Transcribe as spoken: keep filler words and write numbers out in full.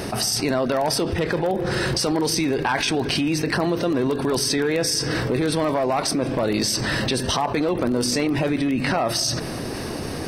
You know, they're also pickable. Someone will see the actual keys that come with them. They look real serious. But here's one of our locksmith buddies just popping open those same heavy-duty cuffs